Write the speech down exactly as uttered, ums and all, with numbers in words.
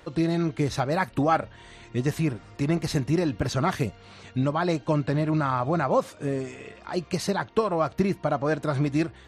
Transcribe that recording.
tienen que saber actuar, es decir, tienen que sentir el personaje. No vale con tener una buena voz, eh, hay que ser actor o actriz para poder transmitir